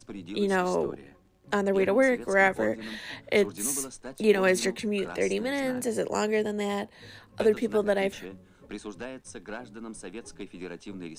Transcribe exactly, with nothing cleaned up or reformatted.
you know, on their way to work, wherever. It's, you know, is your commute thirty minutes? Is it longer than that? Other people that I've